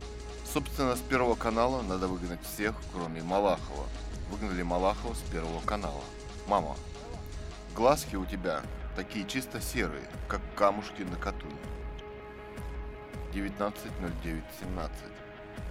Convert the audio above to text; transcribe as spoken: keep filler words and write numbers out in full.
Собственно, с Первого канала надо выгнать всех, кроме Малахова. Выгнали Малахова с Первого канала. Мама, глазки у тебя такие чисто серые, как камушки на катуне. девятнадцать ноль девять семнадцать.